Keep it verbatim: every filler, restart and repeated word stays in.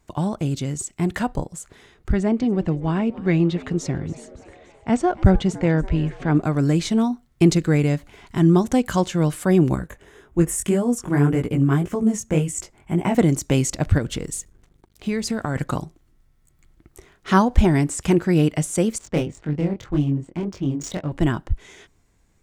all ages and couples, presenting with a wide range of concerns. Eza approaches therapy from a relational, integrative, and multicultural framework with skills grounded in mindfulness-based and evidence-based approaches. Here's her article. How Parents Can Create a Safe Space for Their Tweens and Teens to Open Up